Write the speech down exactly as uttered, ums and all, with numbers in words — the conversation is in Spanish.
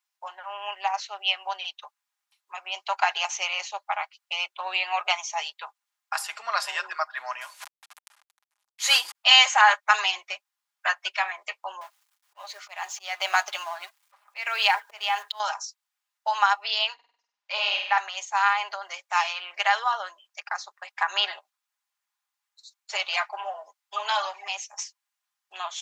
poner un lazo bien bonito. Más bien tocaría hacer eso para que quede todo bien organizadito. Así como las sillas de matrimonio. Sí, exactamente. Prácticamente como, como si fueran sillas de matrimonio. Pero ya serían todas. O más bien eh, la mesa en donde está el graduado, en este caso pues Camilo. Sería como una o dos mesas. No sé.